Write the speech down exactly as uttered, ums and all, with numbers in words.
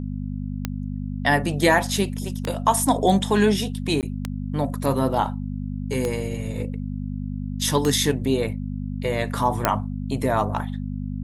Yani bir gerçeklik, aslında ontolojik bir noktada da e, çalışır bir e, kavram, idealar.